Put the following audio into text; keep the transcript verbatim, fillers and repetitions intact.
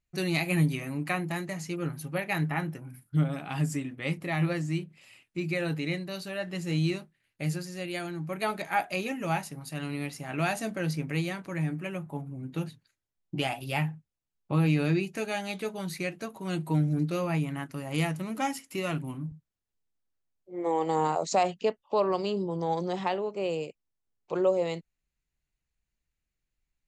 oportunidad que nos lleven un cantante así, pero un super cantante, a Silvestre, algo así, y que lo tiren dos horas de seguido, eso sí sería bueno, porque aunque ah, ellos lo hacen, o sea, en la universidad lo hacen, pero siempre llevan, por ejemplo, los conjuntos de allá, porque yo he visto que han hecho conciertos con el conjunto de vallenato de allá, ¿tú nunca has asistido a alguno? No, nada, o sea, es que por lo mismo, no, no es algo que por los eventos